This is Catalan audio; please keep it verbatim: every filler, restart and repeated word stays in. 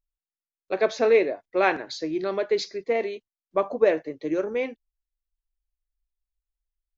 La capçalera, plana seguint el mateix criteri, va coberta interiorment.